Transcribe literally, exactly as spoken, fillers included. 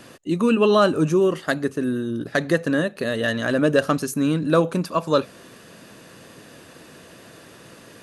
يقول والله الأجور حقت ال... حقتنا ك- يعني على مدى خمس سنين لو كنت في أفضل